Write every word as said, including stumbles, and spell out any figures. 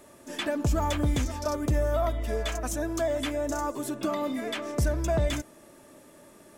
Them try me, but we dey okay. I say many and I go to Tommy. Say many.